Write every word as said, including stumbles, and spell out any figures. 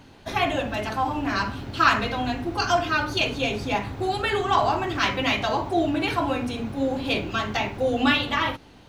แค่เดินไปจะเข้าห้องน้ำผ่านไปตรงนั้นกูก็เอาเท้าเขี่ยเขี่ยเขี่ยกูก็ไม่รู้หรอกว่ามันหายไปไหนแต่ว่ากูไม่ได้ขโมยจริงกูเห็นมันแต่กูไม่ได้